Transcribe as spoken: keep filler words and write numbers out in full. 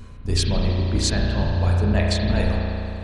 This money would be sent on by the next mail.